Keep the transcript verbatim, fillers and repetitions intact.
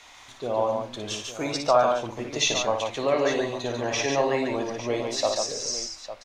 on to freestyle competition, particularly internationally, with great success.